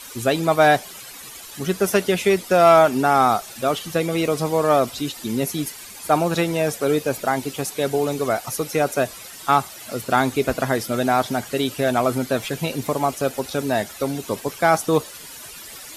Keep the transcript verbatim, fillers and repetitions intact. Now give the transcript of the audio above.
zajímavé. Můžete se těšit na další zajímavý rozhovor příští měsíc. Samozřejmě sledujte stránky České bowlingové asociace a stránky Petr Hajs novinář, na kterých naleznete všechny informace potřebné k tomuto podcastu.